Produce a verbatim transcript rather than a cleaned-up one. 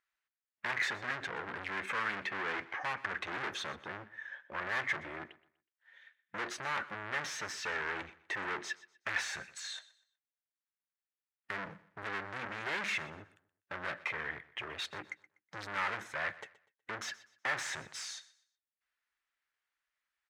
Accidental is referring to a property of something or an attribute that's not necessary to its essence. And the deviation of that characteristic does not affect its essence.